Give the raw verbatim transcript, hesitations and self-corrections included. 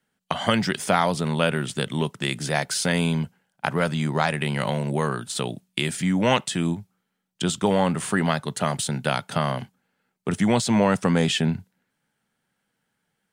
a hundred thousand letters that look the exact same. I'd rather you write it in your own words. So if you want to, just go on to free michael thompson dot com. But if you want some more information,